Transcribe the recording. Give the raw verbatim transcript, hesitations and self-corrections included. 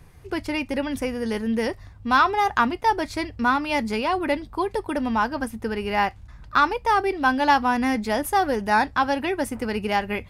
பச்சனை திருமணம் செய்ததிலிருந்து மாமனார் அமிதாப் பச்சன் மாமியார் ஜெயாவுடன் கூட்டு குடும்பமாக வசித்து வருகிறார். அமிதாபின் பங்களாவான ஜல்சாவில் தான் அவர்கள் வசித்து வருகிறார்கள்.